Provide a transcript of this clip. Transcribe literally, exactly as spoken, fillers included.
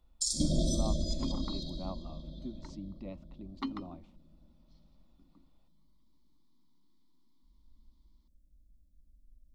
Who has loved cannot live without love. Who has seen death clings to life.